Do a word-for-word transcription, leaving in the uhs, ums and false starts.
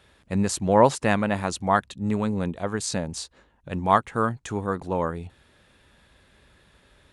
and this moral stamina has marked New England ever since, and marked her to her glory.